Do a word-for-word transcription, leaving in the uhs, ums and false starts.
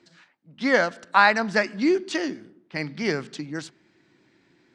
gift items that you too can give to your spouse.